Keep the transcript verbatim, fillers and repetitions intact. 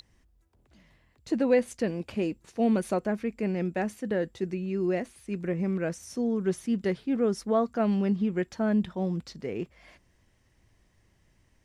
To the Western Cape, former South African ambassador to the U S, Ebrahim Rasool, received a hero's welcome when he returned home today.